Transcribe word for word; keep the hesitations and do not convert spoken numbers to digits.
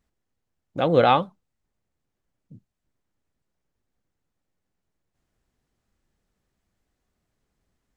Đón người đó.